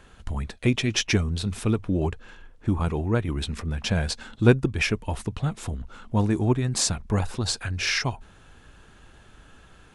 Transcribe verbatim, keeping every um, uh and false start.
H H Jones and Philip Ward, who had already risen from their chairs, led the bishop off the platform, while the audience sat breathless and shocked.